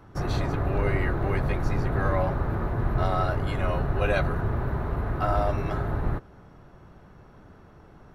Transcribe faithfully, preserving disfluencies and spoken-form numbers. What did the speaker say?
Since she's a boy, your boy thinks he's a girl, uh, you know, whatever. Um...